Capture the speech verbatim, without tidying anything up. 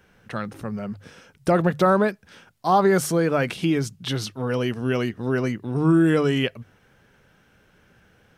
return from them. Doug McDermott, obviously, like he is just really, really, really, really